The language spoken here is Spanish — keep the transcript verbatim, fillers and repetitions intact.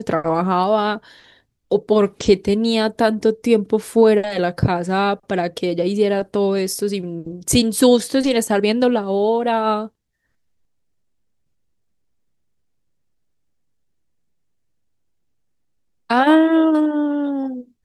trabajaba o por qué tenía tanto tiempo fuera de la casa para que ella hiciera todo esto sin, sin susto, sin estar viendo la hora. Ah,